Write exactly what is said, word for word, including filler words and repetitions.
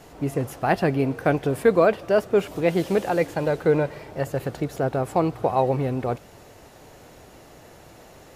Wie es jetzt weitergehen könnte für Gold, das bespreche ich mit Alexander Köhne. Er ist der Vertriebsleiter von ProAurum hier in Deutschland.